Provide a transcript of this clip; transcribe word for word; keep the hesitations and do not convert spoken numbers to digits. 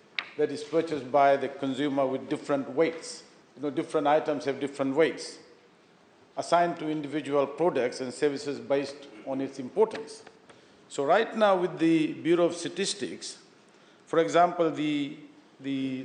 that is purchased by the consumer with different weights. You know, different items have different weights, assigned to individual products and services based on its importance. So right now with the Bureau of Statistics, for example, the, the